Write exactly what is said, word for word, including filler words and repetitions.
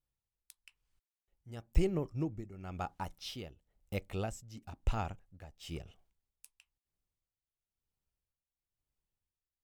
Nyathino nobedo namba achiel e klas ji apar gachiel.